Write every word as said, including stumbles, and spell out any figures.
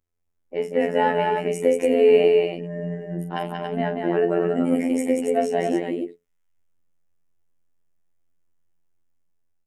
Es verdad, me dijiste que... Ay, no me acuerdo, me dijiste que ibas a ir.